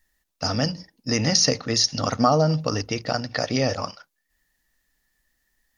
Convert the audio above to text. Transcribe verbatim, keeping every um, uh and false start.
Tamen li ne sekvis normalan politikan karieron.